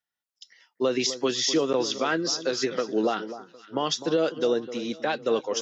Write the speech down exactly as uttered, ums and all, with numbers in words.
La disposició dels vans és irregular, mostra de l'antiguitat de la construcció.